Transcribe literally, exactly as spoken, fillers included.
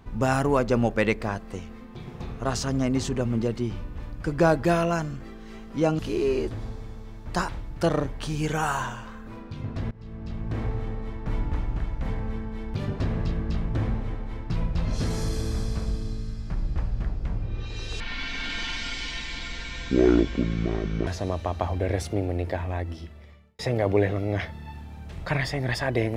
Baru aja mau P D K T, rasanya ini sudah menjadi kegagalan yang kita terkira. Walaupun mama sama papa udah resmi menikah lagi, saya nggak boleh lengah. Karena saya ngerasa ada yang